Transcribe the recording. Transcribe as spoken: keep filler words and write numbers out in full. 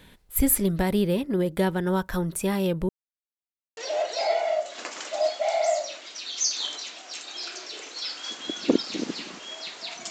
Cecily Mbarire niwe gavana wa kaunti ya Embu.